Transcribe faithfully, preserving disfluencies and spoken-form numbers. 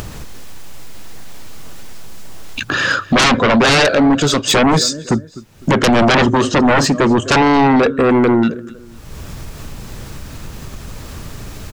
Bueno, en Colombia hay muchas opciones, dependiendo de los gustos, ¿no? Si te gusta el, el, el